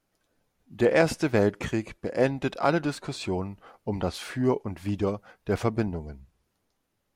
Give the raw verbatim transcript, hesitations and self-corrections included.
Der Erste Weltkrieg beendet alle Diskussionen um das Für und Wider der Verbindungen.